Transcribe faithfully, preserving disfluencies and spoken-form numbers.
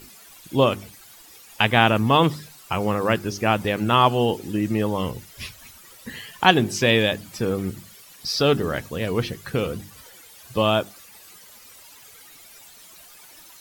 look, I got a month. I want to write this goddamn novel. Leave me alone. I didn't say that to him so directly. I wish I could. But